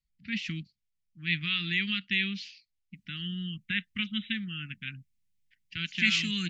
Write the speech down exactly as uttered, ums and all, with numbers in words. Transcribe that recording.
Fechou. Valeu, Matheus. Então, até a próxima semana, cara. Tchau, tchau. Fechou.